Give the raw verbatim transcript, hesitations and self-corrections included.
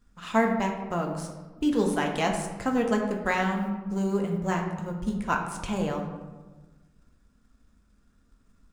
Hardback bugs, beetles I guess, colored like the brown, blue, and black of a peacock's tail.